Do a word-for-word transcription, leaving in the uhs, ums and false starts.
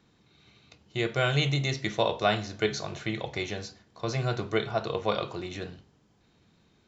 He apparently did this before applying his brakes on three occasions causing her to brake hard to avoid a collision